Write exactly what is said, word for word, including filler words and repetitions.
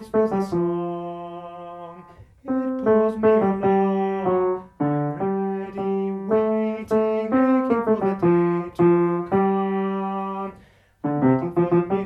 This was a song, it pulls me along. I'm ready, waiting, aching for the day to come. I'm waiting for the